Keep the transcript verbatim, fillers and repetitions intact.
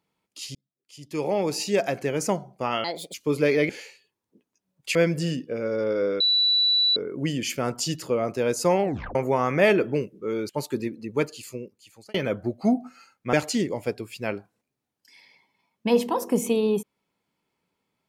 qui, qui te rend aussi intéressant. Enfin, ah, je... je pose la, la... Tu m'as même dit, euh, euh, oui, je fais un titre intéressant, j'envoie un mail. Bon, euh, je pense que des, des boîtes qui font, qui font ça, il y en a beaucoup. M'avertis, en fait, au final. Mais je pense que c'est...